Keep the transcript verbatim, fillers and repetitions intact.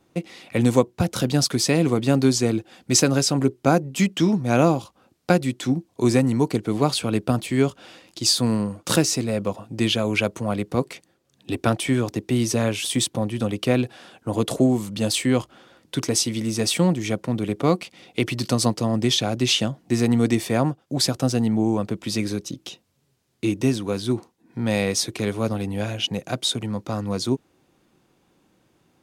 Elle ne voit pas très bien ce que c'est, elle voit bien deux ailes. Mais ça ne ressemble pas du tout, mais alors, pas du tout, aux animaux qu'elle peut voir sur les peintures qui sont très célèbres déjà au Japon à l'époque. Les peintures des paysages suspendus dans lesquels l'on retrouve bien sûr toute la civilisation du Japon de l'époque, et puis de temps en temps des chats, des chiens, des animaux des fermes, ou certains animaux un peu plus exotiques. Et des oiseaux. Mais ce qu'elle voit dans les nuages n'est absolument pas un oiseau.